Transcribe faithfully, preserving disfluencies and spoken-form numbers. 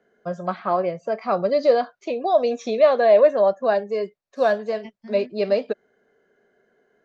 我们什么好脸色看，我们就觉得挺莫名其妙的诶，为什么突然间突然之间没也没